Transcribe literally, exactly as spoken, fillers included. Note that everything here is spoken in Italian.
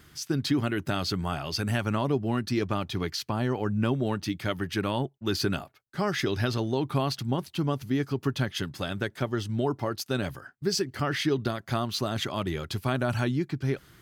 Less than two hundred thousand miles and have an auto warranty about to expire or no warranty coverage at all? Listen up. CarShield has a low-cost month-to-month vehicle protection plan that covers more parts than ever. Visit carshield dot com slash audio to find out how you could pay...